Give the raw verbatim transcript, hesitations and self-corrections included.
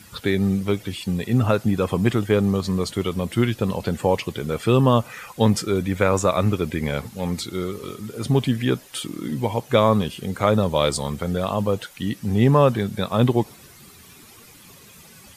den wirklichen Inhalten, die da vermittelt werden müssen. Das tötet natürlich dann auch den Fortschritt in der Firma und äh, diverse andere Dinge. Und äh, es motiviert überhaupt gar nicht, in keiner Weise. Und wenn der Arbeitnehmer den, den Eindruck